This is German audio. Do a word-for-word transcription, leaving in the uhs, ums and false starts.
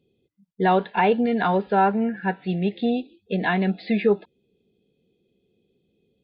Laut eigenen Aussagen hat sie Mickey in einem Psycho